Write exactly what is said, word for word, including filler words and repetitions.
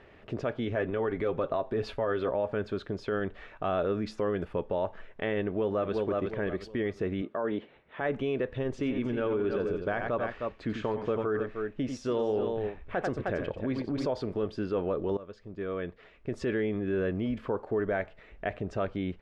Kentucky had nowhere to go but up as far as their offense was concerned, uh, at least throwing the football. And Will Levis, Will with Levis, the kind of experience that he already had gained at Penn State, even though it was as a backup, backup to Sean Clifford, Clifford he, he still had some potential. potential. We, we saw some glimpses of what Will Levis can do, and considering the need for a quarterback at Kentucky,